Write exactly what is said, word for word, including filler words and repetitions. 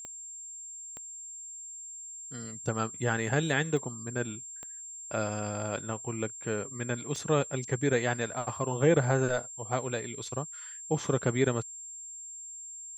مم، تمام. يعني هل عندكم من ال آه نقول لك آه، من الأسرة الكبيرة، يعني الآخرون غير هذا وهؤلاء الأسرة، أسرة كبيرة